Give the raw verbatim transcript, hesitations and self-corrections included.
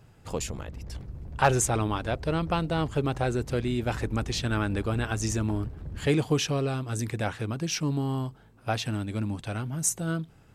خوش اومدید. عرض سلام و ادب دارم بندم خدمت حضرت عالی و خدمت شنوندگان عزیزمون. خیلی خوشحالم از اینکه در خدمت شما و شنوندگان محترم هستم